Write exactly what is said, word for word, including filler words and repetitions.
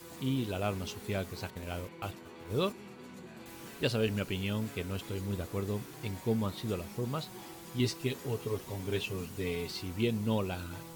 y la alarma social que se ha generado a su alrededor. Ya sabéis mi opinión, que no estoy muy de acuerdo en cómo han sido las formas, y es que otros congresos de, si bien no la